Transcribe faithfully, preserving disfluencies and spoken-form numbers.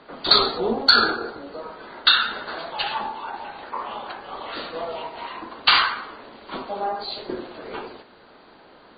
The last sugar free.